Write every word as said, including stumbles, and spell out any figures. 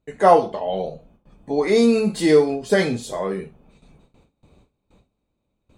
教導，不應就聖水。